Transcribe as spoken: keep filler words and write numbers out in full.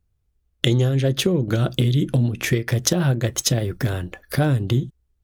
Enyanja Kyoga eri omu kicweka ky'ahagati kya Uganda kandi